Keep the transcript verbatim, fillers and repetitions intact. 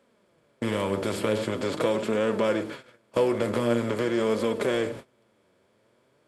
You know, with this, especially with this culture, everybody holding a gun in the video is okay.